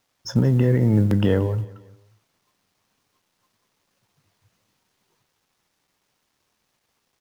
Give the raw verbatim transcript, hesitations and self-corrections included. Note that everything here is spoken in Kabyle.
Ttmagar inebgawen.